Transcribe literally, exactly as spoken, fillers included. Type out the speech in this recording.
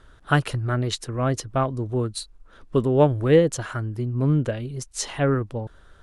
I can manage to write about the woods, but the one we're to hand in Monday is terrible.